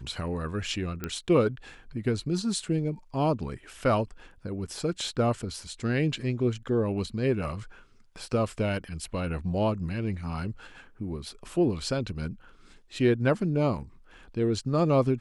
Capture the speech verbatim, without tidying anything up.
However, she understood, because Missus Stringham oddly felt that with such stuff as the strange English girl was made of, stuff that, in spite of Maud Manningham, who was full of sentiment, she had never known, there was none other